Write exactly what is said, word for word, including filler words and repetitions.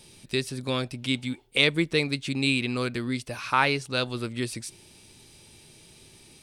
This is going to give you everything that you need in order to reach the highest levels of your success.